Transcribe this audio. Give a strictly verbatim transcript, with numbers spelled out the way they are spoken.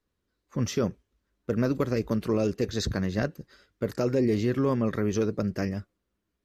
Funció: permet guardar i controlar el text escanejat per tal de llegir-lo amb el revisor de pantalla.